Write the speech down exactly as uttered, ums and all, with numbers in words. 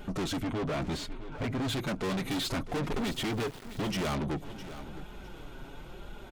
tantas dificuldades. A Igreja Católica está comprometida no diálogo.